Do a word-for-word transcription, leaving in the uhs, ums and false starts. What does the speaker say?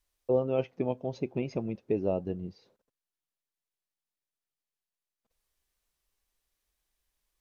Falando, eu acho que tem uma consequência muito pesada nisso.